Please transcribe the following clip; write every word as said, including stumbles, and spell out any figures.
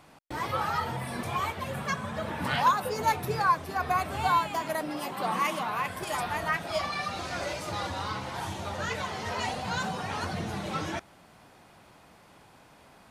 Ó, vira aqui, ó, aqui, ó, perto da, da graminha aqui, ó. Aí, ó, aqui, ó, vai lá ver.